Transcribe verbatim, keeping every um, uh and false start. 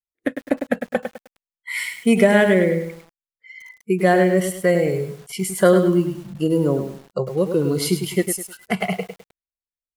He got her. He got her to stay. She's totally getting a, a whooping when she gets back.